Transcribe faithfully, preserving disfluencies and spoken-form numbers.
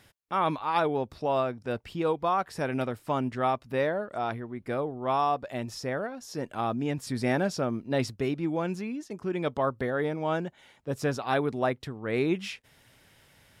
Um, I will plug the P O Box. Had another fun drop there. Uh, here we go. Rob and Sarah sent uh, me and Susanna some nice baby onesies, including a barbarian one that says, "I would like to rage."